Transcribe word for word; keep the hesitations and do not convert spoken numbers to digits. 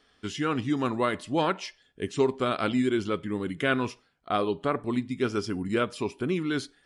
La organización Human Rights Watch exhorta a líderes latinoamericanos a adoptar políticas de seguridad sostenibles